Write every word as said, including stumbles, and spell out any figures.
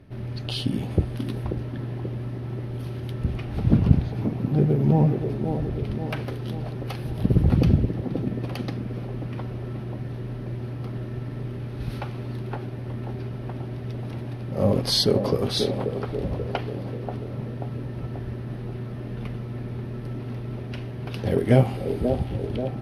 Key. A little bit more, a little bit more, a little bit more, a little bit more. Oh, it's so close. There we go.